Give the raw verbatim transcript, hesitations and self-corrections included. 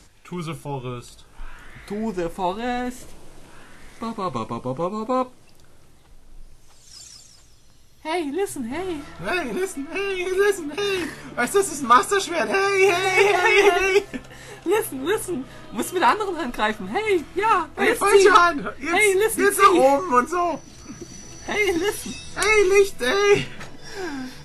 To the forest. To the forest. Ba, ba, ba, ba, ba, ba, ba. Hey, listen, hey. Hey, listen, hey, listen, hey. Weißt du, das ist ein Master-Schwert. Hey, hey, hey, hey. Listen, listen. Du musst mit der anderen Hand greifen. Hey, ja. Hey, falsche Hand. Jetzt, hey, listen. Jetzt nach oben und so. Hey, listen. Hey, Licht, hey.